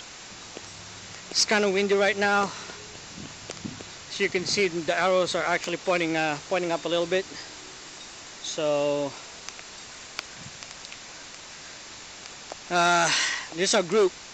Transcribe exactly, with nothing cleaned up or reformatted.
It's kind of windy right now. As you can see, the arrows are actually pointing uh, pointing up a little bit. So uh, this is our group.